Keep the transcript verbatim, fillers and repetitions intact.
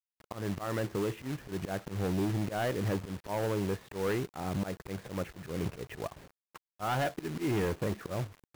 on environmental issues for the Jackson Hole News and Guide and has been following this story. Uh, Mike, thanks so much for joining K H O L. Uh, happy to be here. Thanks, Will.